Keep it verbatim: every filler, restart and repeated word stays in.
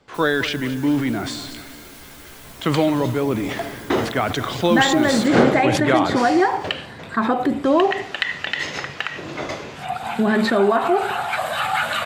Prayer should be moving us to vulnerability with God, to closeness with God. هحط الثوم وهنشوحه